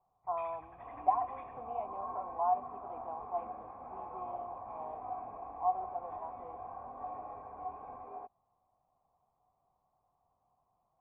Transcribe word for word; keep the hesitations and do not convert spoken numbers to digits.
Um, that one for me, I know for a lot of people they don't like the squeezing and all those other methods.